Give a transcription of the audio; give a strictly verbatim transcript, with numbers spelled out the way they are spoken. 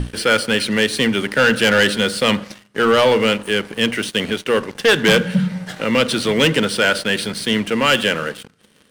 assassination may seem to the current generation as some irrelevant, if interesting, historical tidbit, uh, much as the Lincoln assassination seemed to my generation.